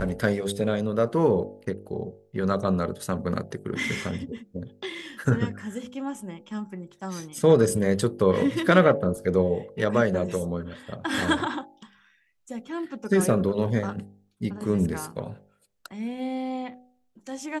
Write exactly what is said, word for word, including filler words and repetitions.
に対応してないのだと、結構夜中になると寒くなってくるっていう感じですね。それは風邪ひきますね、キャンプに来たのに。そうですね、ちょっと引かなかったんですけど、やばいなと思いました。はい、じゃあ、キャンプとか。せいさん、どの辺行くんですか？えー、私が